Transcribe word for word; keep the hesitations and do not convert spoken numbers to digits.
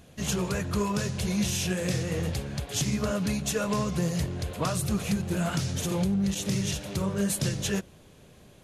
Čovekove kiše, živa bića vode, vazduh jutra, što uništiš, to ne steče.